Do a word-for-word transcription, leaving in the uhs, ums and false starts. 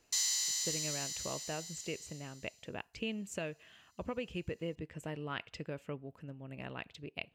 sitting around twelve thousand steps, and now I'm back to about ten. So I'll probably keep it there because I like to go for a walk in the morning. I like to be active